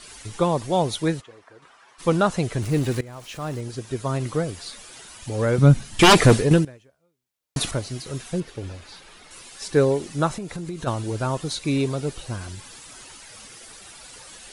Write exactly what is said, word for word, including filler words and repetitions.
God was with Jacob, for nothing can hinder the outshinings of divine grace. Moreover, Jacob in a measure owed God's presence and faithfulness. Still, nothing can be done without a scheme and a plan.